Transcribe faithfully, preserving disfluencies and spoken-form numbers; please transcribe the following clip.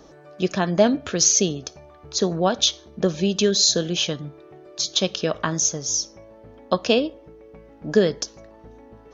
You can then proceed to watch the video solution to check your answers. Okay? Good.